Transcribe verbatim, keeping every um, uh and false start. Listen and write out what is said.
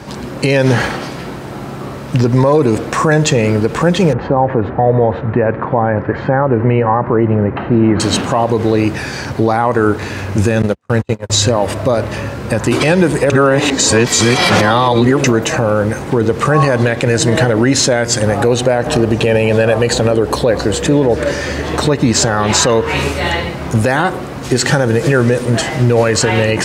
In the mode of printing, the printing itself is almost dead quiet. The sound of me operating the keys is probably louder than the printing itself. But at the end of every return, where the print head mechanism kind of resets and it goes back to the beginning, and then it makes another click. There's two little clicky sounds. So that is kind of an intermittent noise it makes.